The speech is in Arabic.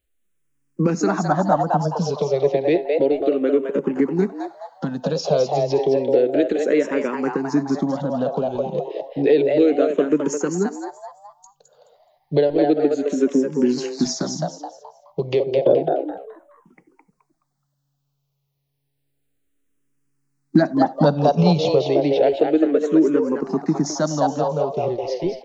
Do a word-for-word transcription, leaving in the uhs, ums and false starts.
بس انا بحب عامه زيت الزيتون ده في البيت برضه لما اجي اكل جبنه بنترسها زيت زيتون، بنترس اي حاجه عامه زيت زيتون واحنا بناكل البيض. عارفه البيض بالسمنه؟ بنعمل بيض بزيت الزيتون بالسمنه والجبنه. لا ما بنقليش ما بنقليش عشان البيض المسلوق لما بتحطيه في السمنه والجبنه وتهرسيه